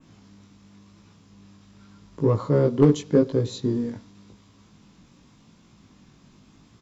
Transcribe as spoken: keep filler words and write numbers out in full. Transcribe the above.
плохая дочь пятая серия